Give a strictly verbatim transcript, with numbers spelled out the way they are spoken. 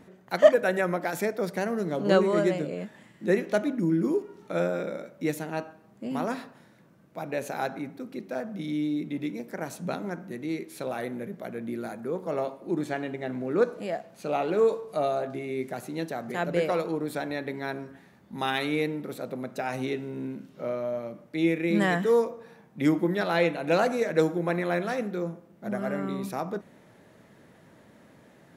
Aku udah tanya sama Kak Seto, sekarang udah gak boleh, gak boleh gitu. Iya. Jadi tapi dulu uh, ya sangat iya. malah pada saat itu kita dididiknya keras banget. Jadi selain daripada dilado, kalau urusannya dengan mulut iya. selalu uh, dikasihnya cabai. Tapi kalau urusannya dengan main terus atau mecahin uh, piring nah. itu dihukumnya lain. Ada lagi, ada hukuman yang lain-lain tuh. Kadang-kadang wow. disabet.